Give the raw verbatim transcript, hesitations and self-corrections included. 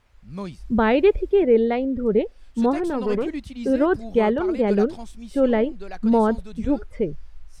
বাইরে থেকে রেললাইন ধরে মহানগরে রোজ গ্যালন গ্যালন চোলাই মদ ঢুকছে।